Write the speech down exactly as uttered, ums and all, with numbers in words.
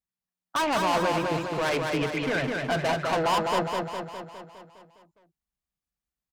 I have already described the appearance of that colossal